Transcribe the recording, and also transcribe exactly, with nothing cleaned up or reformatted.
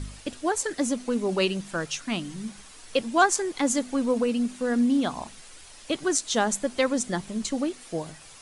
It wasn't as if we were waiting for a train. It wasn't as if we were waiting for a meal. It was just that there was nothing to wait for.